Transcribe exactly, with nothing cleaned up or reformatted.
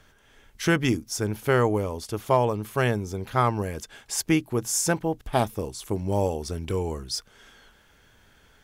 Tributes and farewells to fallen friends and comrades speak with simple pathos from walls and doors.